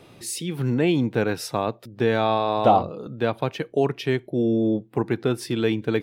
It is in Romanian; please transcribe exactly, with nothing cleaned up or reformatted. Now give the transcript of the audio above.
Siv neinteresat de a, da. de a face orice cu proprietățile intelectuale